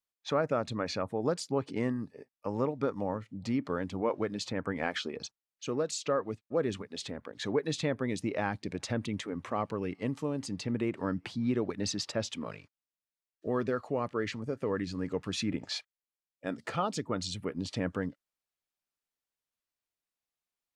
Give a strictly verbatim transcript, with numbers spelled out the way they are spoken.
So I thought to myself, well, let's look in a little bit more deeper into what witness tampering actually is. So let's start with what is witness tampering. So witness tampering is the act of attempting to improperly influence, intimidate, or impede a witness's testimony or their cooperation with authorities in legal proceedings. And the consequences of witness tampering